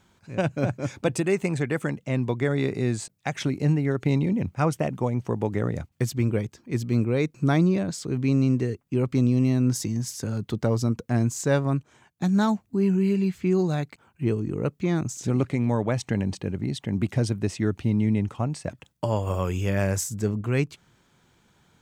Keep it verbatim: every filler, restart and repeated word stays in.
Yeah. But today things are different, and Bulgaria is actually in the European Union. How's that going for Bulgaria? It's been great. It's been great. Nine years we've been in the European Union since uh, two thousand seven, and now we really feel like real Europeans. They're looking more Western instead of Eastern because of this European Union concept. Oh, yes. The great